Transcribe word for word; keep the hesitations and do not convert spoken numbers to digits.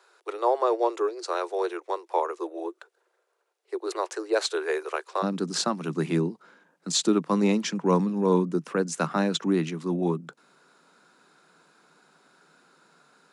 but in all my wanderings I avoided one part of the wood. It was not till yesterday that I climbed to the summit of the hill and stood upon the ancient Roman road that threads the highest ridge of the wood.